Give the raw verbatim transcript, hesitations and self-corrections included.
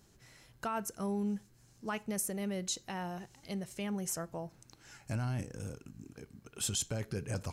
God's own likeness and image uh, in the family circle. And I uh, suspect that at the